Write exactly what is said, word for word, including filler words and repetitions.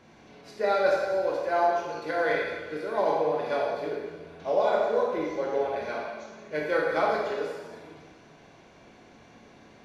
Status quo establishmentarians, because they're all going to hell too. A lot of poor people are going to hell. If they're covetous,